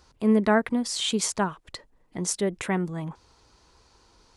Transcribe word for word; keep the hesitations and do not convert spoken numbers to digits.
In the darkness, she stopped and stood trembling.